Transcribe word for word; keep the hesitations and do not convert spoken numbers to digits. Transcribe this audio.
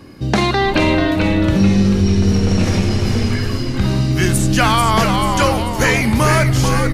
This job don't pay much,